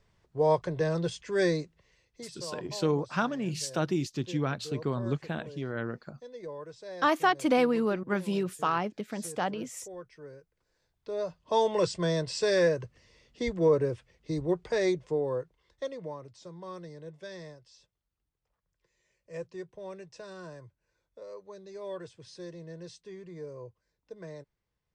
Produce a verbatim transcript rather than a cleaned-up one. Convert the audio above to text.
walking down the street. He to say. So how many studies did you actually go and look at here, Erica? I thought today we would review five different studies. The homeless man said he would if he were paid for it, and he wanted some money in advance. At the appointed time, uh, when the artist was sitting in his studio, the man